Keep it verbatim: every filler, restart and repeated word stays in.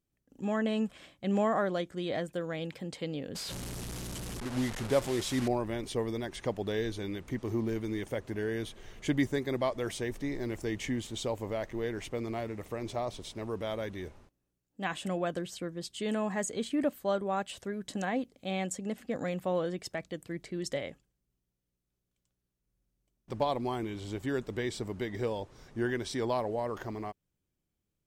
morning, and more are likely as the rain continues. We could definitely see more events over the next couple days, and the people who live in the affected areas should be thinking about their safety, and if they choose to self-evacuate or spend the night at a friend's house, it's never a bad idea. National Weather Service Juneau has issued a flood watch through tonight, and significant rainfall is expected through Tuesday. The bottom line is, is if you're at the base of a big hill, you're going to see a lot of water coming up.